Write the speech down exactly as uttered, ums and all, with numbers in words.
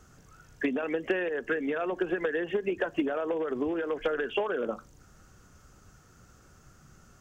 finalmente premiar a los que se merecen y castigar a los verdugos y a los transgresores, ¿verdad?